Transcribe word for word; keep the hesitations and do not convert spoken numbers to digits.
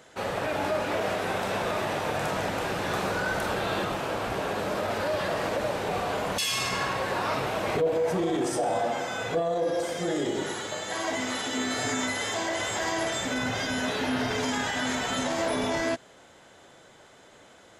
ยกที่สามเราทรี